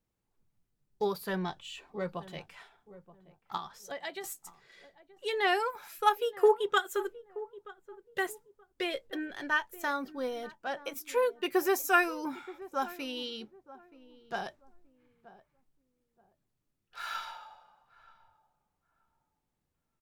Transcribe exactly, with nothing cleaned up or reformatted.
or so much robotic ass. I, I just, you know, fluffy corgi butts are the best bit, and, and that sounds weird, but it's true because they're so fluffy, but